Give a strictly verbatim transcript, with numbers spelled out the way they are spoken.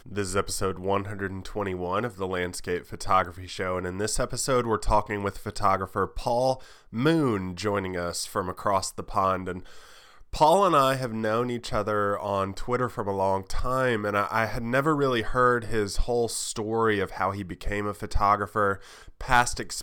This is episode one hundred twenty-one of the Landscape Photography Show, and in this episode we're talking with photographer Paul Moon, joining us from across the pond. And Paul and I have known each other on Twitter from a long time, and I, I had never really heard his whole story of how he became a photographer, past experiences,